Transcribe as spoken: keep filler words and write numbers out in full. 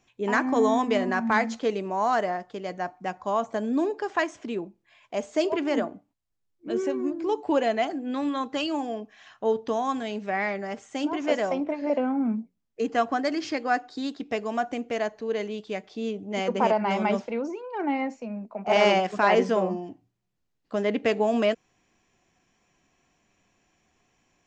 E na ah. Colômbia, na parte que ele mora, que ele é da, da costa, nunca faz frio. É sempre verão. Isso hum. é que loucura, né? Não, não tem um outono, inverno, é sempre Nossa, verão. É sempre verão. Então, quando ele chegou aqui, que pegou uma temperatura ali, que aqui, né... O Paraná repente, é mais no... friozinho, né? Assim, comparado é, com faz um... Do... Quando ele pegou um menos...